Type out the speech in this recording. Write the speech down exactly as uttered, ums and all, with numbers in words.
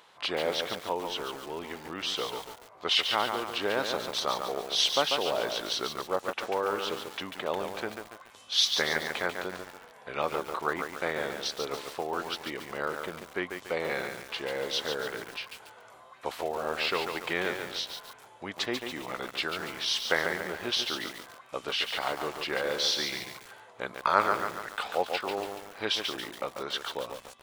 Jazz composer William Russo. The Chicago Jazz Ensemble specializes in the repertoires of Duke Ellington, Stan Kenton, and other great bands that have forged the American big band jazz heritage. Before our show begins, we take you on a journey spanning the history of the Chicago jazz scene and honoring the cultural history of this club.